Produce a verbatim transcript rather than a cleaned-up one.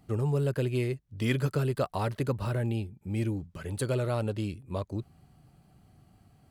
రుణం వల్ల కలిగే దీర్ఘకాలిక ఆర్థిక భారాన్ని మీరు భరించగలరా అన్నది మాకు